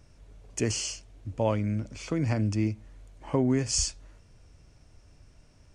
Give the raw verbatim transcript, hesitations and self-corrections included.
Dull, boen, llwynhendy, mhowys,